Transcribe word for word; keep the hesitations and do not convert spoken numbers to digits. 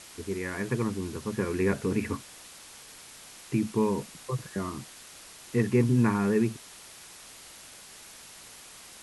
Yo quería el reconocimiento facial obligatorio. Tipo, o sea, es que nada de